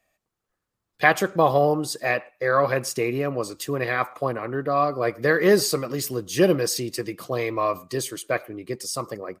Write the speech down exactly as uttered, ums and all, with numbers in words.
Patrick Mahomes at Arrowhead Stadium was a two and a half point underdog. Like there is some at least legitimacy to the claim of disrespect when you get to something like